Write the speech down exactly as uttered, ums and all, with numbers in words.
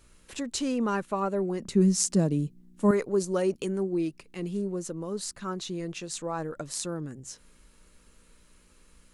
After tea, my father went to his study, for it was late in the week, and he was a most conscientious writer of sermons.